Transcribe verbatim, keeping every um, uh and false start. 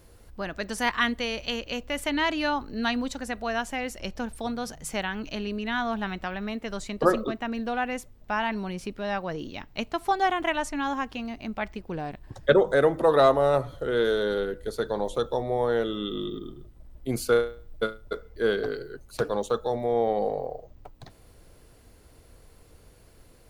Bueno, pues entonces ante este escenario no hay mucho que se pueda hacer. Estos fondos serán eliminados, lamentablemente, doscientos cincuenta mil dólares para el municipio de Aguadilla. ¿Estos fondos eran relacionados a quién en particular? Era, era un programa eh, que se conoce como el INSET, eh, se conoce como